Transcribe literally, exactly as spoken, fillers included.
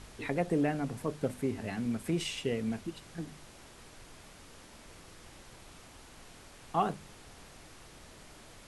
الحاجات اللي انا بفكر فيها، يعني مفيش مفيش حاجة. اه